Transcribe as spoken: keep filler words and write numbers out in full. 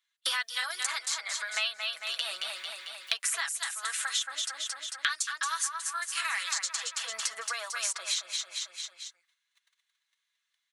He had no intention of remaining at the inn, except for refreshment, and he asked for a carriage to take him to the railway station.